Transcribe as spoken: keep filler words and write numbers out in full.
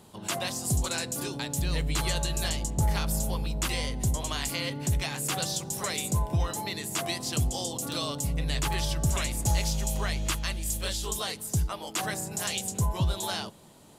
That's just what I do. I do. Every other night, cops want me dead. On my head, I got a special price. Four minutes, bitch, I'm old dog in that Fisher Price. Extra bright, I need special lights. I'm on Crescent Heights, rolling loud.